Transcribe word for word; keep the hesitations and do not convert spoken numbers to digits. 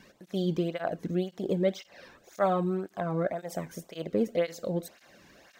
the data, read the image from our M S Access database. It is also